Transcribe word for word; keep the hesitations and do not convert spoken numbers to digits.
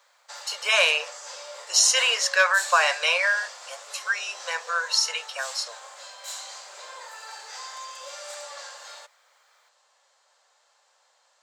Today, the city is governed by a mayor and three-member city council.